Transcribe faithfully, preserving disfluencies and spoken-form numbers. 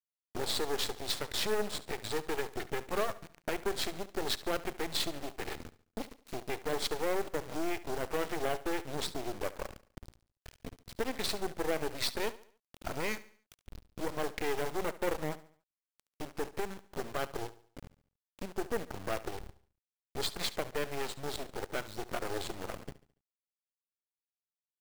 les seves satisfaccions, etcètera, etcètera. Però he aconseguit que les quatre pensin diferent i que qualsevol pot dir una cosa i l'altra no estiguin d'acord. Espero que sigui un programa distret, a mi, i amb el que d'alguna forma intentem combatre, intentem combatre les tres pandèmies més importants de cara a la gent gran.